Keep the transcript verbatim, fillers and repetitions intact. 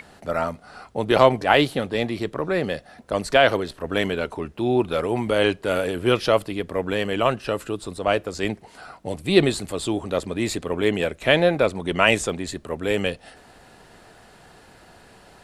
Raum. Und wir haben gleiche und ähnliche Probleme. Ganz gleich, ob es Probleme der Kultur, der Umwelt, der wirtschaftliche Probleme, Landschaftsschutz und so weiter sind. Und wir müssen versuchen, dass wir diese Probleme erkennen, dass wir gemeinsam diese Probleme